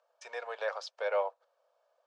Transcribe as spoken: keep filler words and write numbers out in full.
sin ir muy lejos, pero